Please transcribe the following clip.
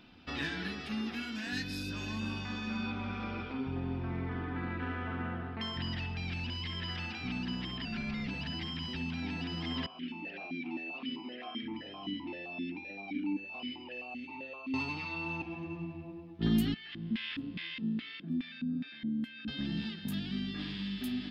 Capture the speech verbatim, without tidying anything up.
Down into the next song.